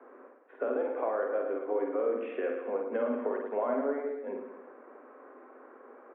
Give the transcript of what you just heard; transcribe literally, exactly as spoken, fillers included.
Southern part of the voivodeship was known for its wineries and